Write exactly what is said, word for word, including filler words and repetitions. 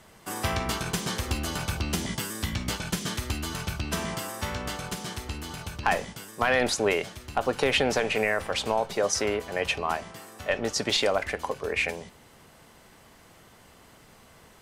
Hi, my name's Lee, Applications Engineer for Small P L C and H M I at Mitsubishi Electric Corporation.